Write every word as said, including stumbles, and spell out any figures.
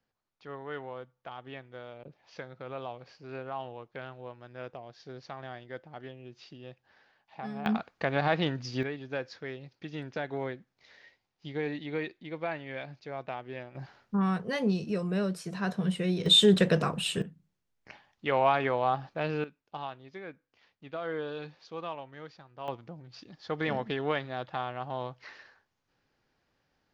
就为我答辩的审核的老师让我跟我们的导师商量一个答辩日期，嗯，还感觉还挺急的，一直在催，毕竟再过一个一个一个半月就要答辩了。啊，那你有没有其他同学也是这个导师？有啊有啊，但是啊，你这个你倒是说到了我没有想到的东西，说不定我可以问一下他，然后